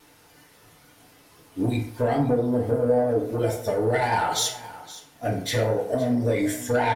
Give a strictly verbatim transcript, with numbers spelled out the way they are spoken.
We crumble with the rasp until only fragments